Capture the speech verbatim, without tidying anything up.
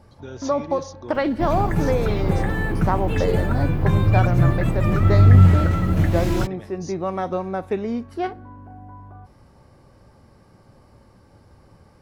Dopo tre giorni stavo bene, cominciarono a mettermi i denti, già io mi sentivo una donna felice.